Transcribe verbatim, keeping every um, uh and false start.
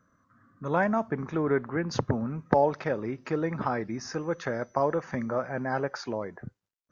The line-up included Grinspoon, Paul Kelly, Killing Heidi, Silverchair, Powderfinger and Alex Lloyd.